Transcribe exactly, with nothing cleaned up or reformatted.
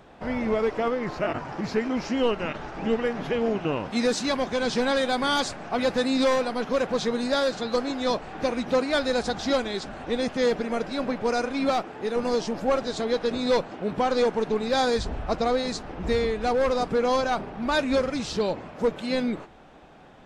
Arriba de cabeza y se ilusiona. Ñublense uno. Y decíamos que Nacional era más, había tenido las mejores posibilidades, el dominio territorial de las acciones en este primer tiempo y por arriba era uno de sus fuertes, había tenido un par de oportunidades a través de la borda, pero ahora Mario Rizzo fue quien